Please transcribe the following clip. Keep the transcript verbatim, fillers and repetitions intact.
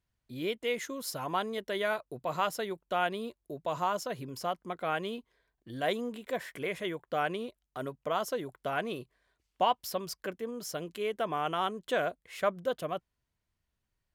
एतेषु सामान्यतया उपहासयुक्तानि, उपहासहिंसात्मकानि, लैङ्गिकश्लेषयुक्तानि, अनुप्रासयुक्तानि, पाप्संस्कृतिं सङ्केतमानान् च शब्दचमत्काराः सन्ति।